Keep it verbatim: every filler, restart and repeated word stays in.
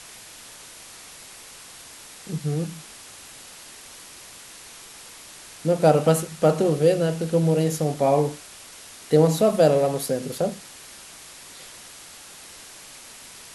Uhum. Não, cara, pra, pra tu ver, na época que eu morei em São Paulo, tem uma favela lá no centro, sabe?